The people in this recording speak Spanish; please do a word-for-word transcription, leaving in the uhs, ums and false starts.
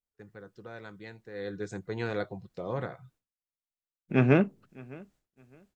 temperatura del ambiente, el desempeño de la computadora. Ujú, ujú, ujú.